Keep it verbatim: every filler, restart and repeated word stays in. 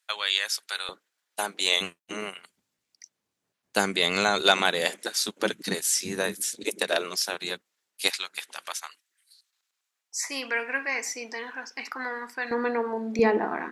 agua y eso, pero también, mm, también la, la marea está súper crecida, es literal, no sabría qué es lo que está pasando. Sí, pero creo que sí, tienes razón. Es como un fenómeno mundial ahora.